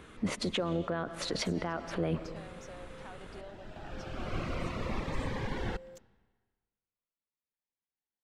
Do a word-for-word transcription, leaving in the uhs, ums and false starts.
Mister John glanced at him doubtfully.